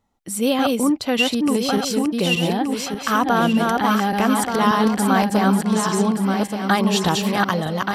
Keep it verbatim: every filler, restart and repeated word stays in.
sehr unterschiedliche Zugänge, aber mit einer ganz klaren gemeinsamen Vision, eine Stadt für alle.